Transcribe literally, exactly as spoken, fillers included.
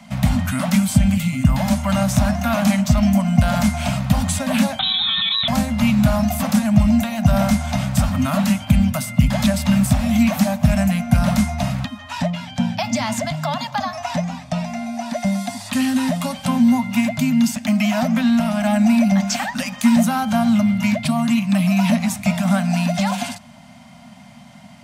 Introducing hero, अपना साटा handsome मुंडा, boxer है, कोई भी नाम फतेह मुंडे दा, सपना लेकिन बस एक जैस्मिन से ही क्या करने का। ए जैस्मिन कौन है पला? कहने को तो मोगे की मिस इंडिया बिल्लो रानी, अच्छा? लेकिन ज्यादा लंबी चौड़ी नहीं है इसकी कहानी। क्यों?